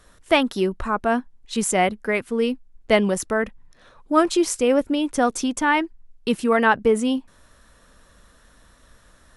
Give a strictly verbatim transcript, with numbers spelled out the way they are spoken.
"Thank you, Papa," she said gratefully, then whispered, "Won't you stay with me till tea time, if you are not busy?"